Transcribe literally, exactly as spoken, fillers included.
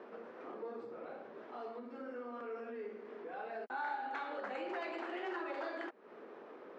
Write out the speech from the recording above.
ಅನುಭವಿಸ್ತಾರೆ. ಆ ಮುಂದಿನ ದಿನಮಾನಗಳಲ್ಲಿ ಯಾರೇ ನಾವು ಧೈರ್ಯ ಆಗಿದ್ರೆ ನಾವೆಲ್ಲ